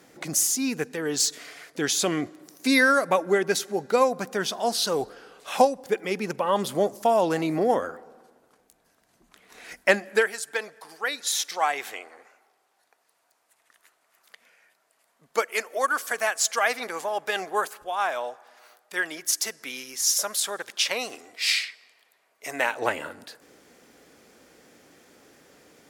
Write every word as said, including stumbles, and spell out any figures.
You can see that there is there's some fear about where this will go, but there's also hope that maybe the bombs won't fall anymore. And there has been great striving. But in order for that striving to have all been worthwhile, there needs to be some sort of change in that land.